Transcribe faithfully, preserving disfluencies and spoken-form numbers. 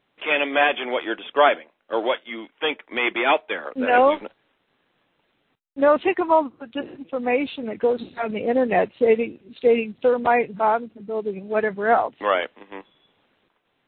can't imagine what you're describing or what you think may be out there. That no. No, think of all the disinformation that goes on the Internet stating, stating thermite bombs and building and whatever else. Right. Mm-hmm.